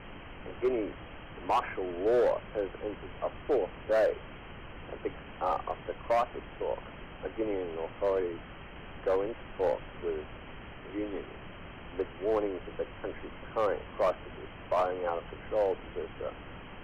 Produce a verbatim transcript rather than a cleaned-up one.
any martial law has entered a fourth day at the, uh, after crisis talk. Guinean authorities go into talks with unions with warnings that the country's current crisis is spiraling out of control because uh,